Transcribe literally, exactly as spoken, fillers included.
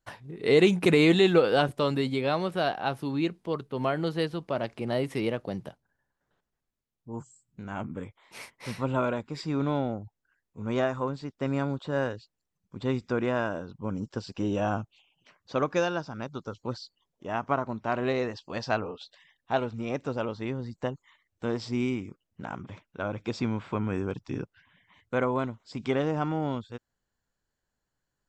Era increíble lo- hasta donde llegamos a, a subir por tomarnos eso para que nadie se diera cuenta. Uf, nah, hombre. Pues, pues la verdad es que sí, uno, uno ya de joven sí tenía muchas, muchas historias bonitas, así que ya solo quedan las anécdotas, pues, ya para contarle después a los, a los nietos, a los hijos y tal. Entonces sí, nah, hombre, la verdad es que sí me fue muy divertido. Pero bueno, si quieres dejamos